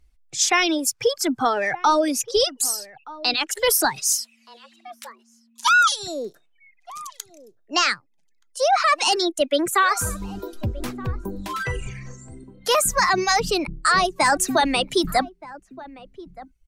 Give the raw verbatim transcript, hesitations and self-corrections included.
Shiny's Pizza Parlor always keeps an extra slice. Yay! Now, do you have any dipping sauce? Guess what emotion I felt when my pizza